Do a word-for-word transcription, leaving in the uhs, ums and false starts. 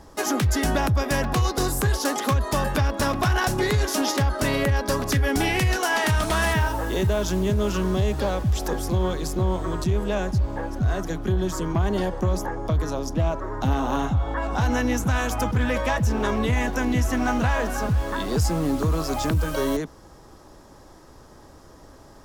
В тебя, поверь, буду слышать хоть полпятого напишешь. Я приеду к тебе, милая моя. Ей даже не нужен мейкап, чтоб снова и снова удивлять. Знает, как привлечь внимание, просто показав взгляд. А-а. Она не знает, что привлекательно, мне это не сильно нравится. И если не дура, зачем тогда ей